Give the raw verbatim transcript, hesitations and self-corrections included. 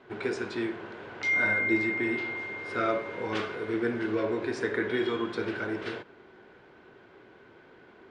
मुख्य सचिव, डीजीपी साहब और विभिन्न विभागों के सेक्रेटरीज और उच्च अधिकारी थे।